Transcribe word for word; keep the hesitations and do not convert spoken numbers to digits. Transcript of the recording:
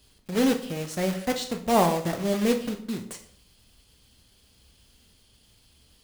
In any case, I have fetched a ball that will make him eat.